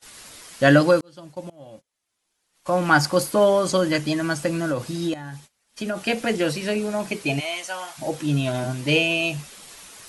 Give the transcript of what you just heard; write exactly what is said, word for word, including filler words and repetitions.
Ya los juegos son como, como más costosos, ya tienen más tecnología. Sino que pues yo sí soy uno que tiene esa opinión de,